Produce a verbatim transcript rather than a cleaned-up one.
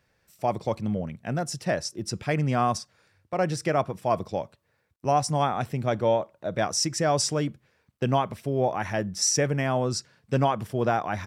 five o'clock in the morning. And that's a test. It's a pain in the ass, but I just get up at five o'clock. Last night, I think I got about six hours sleep. The night before, I had seven hours. The night before that, I